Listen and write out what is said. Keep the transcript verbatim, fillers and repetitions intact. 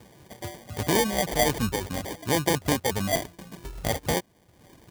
If you're in the isolation business, you're good people to know.